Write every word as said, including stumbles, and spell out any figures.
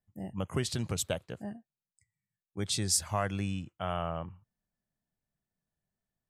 yeah. from a Christian perspective, yeah. which is hardly um,